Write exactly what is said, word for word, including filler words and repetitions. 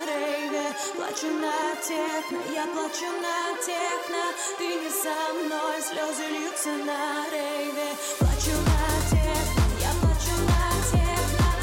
Плачу на техно, я плачу на техно. Ты не со мной, слезы льются на рейве. Плачу на техно, я плачу на техно.